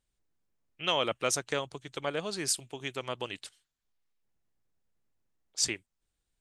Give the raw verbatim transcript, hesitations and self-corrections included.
No, la plaza queda un poquito más lejos y es un poquito más bonito. Sí.